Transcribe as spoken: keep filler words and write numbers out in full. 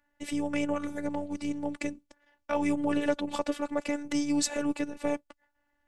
في يومين ولا حاجة موجودين ممكن، أو يوم وليلة تقوم خاطف لك مكان دي يوز حلو كده، فاهم؟